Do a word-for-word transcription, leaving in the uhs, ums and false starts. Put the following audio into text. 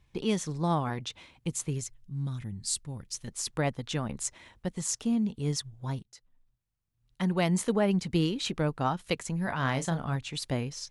is large. It's these modern sports that spread the joints, but the skin is white. "And when's the wedding to be?" she broke off, fixing her eyes on Archer's face.